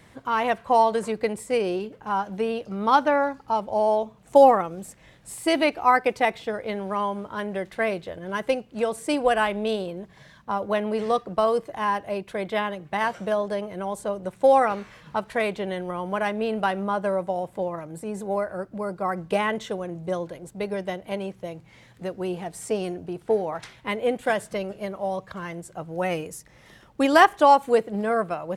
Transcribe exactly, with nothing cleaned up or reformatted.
I have called, as you can see, uh, the mother of all forums, civic architecture in Rome under Trajan. And I think you'll see what I mean uh, when we look both at a Trajanic bath building and also the Forum of Trajan in Rome, what I mean by mother of all forums. These were, were gargantuan buildings, bigger than anything that we have seen before, and interesting in all kinds of ways. We left off with Nerva, with